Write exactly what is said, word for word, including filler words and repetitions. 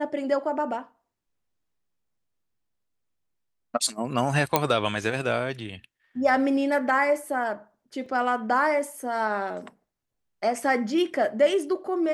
Aprendeu com a babá. Nossa, não, não recordava, mas é verdade. E a menina dá essa, tipo, ela dá essa essa dica desde o começo